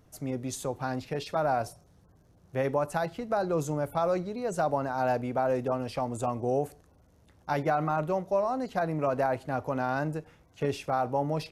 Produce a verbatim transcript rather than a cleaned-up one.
رسمی بیست و پنج کشور است. وی با تاکید بر لزوم فراگیری زبان عربی برای دانش آموزان گفت اگر مردم قرآن کریم را درک نکنند کشور با مشکل